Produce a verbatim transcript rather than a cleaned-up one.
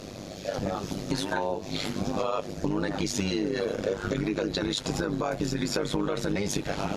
इसको उन्होंने किसी एग्रीकल्चरिस्ट से बाकी से रिसर्च होल्डर से नहीं सीखा।